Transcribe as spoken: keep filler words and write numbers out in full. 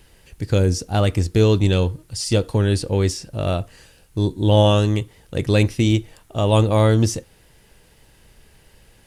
because I like his build. You know, Siak corners always uh, long, like lengthy, uh, long arms.